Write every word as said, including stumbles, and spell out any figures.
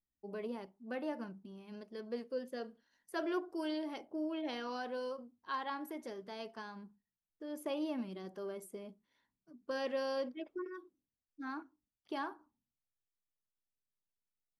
वो बढ़िया है, बढ़िया कंपनी है, मतलब बिल्कुल सब सब लोग कूल है, कूल है और आराम से चलता है काम। तो सही है मेरा तो वैसे। पर देखो ना। हाँ। क्या?